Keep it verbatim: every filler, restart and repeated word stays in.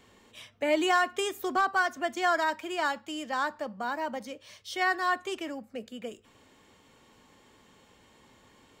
पहली आरती सुबह पाँच बजे और आखिरी आरती रात बारह बजे शयन आरती के रूप में की गई।